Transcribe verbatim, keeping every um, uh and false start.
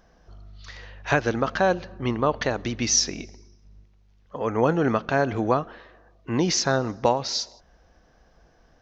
هذا المقال من موقع بي بي سي. عنوان المقال هو نيسان بوس